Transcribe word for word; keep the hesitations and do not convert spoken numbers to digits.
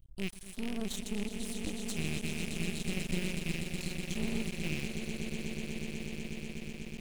If you wish to speak to